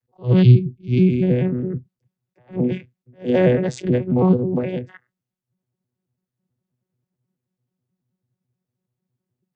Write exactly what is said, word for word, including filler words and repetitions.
y, y eh, ella es muy buena.